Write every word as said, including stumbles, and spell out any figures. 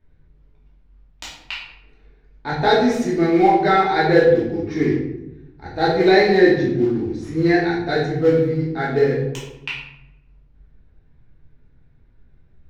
Atadi si me ŋɔ gã aɖe do go tsoe. Atadi lae nye dzibolo si nye atadi vevi aɖe.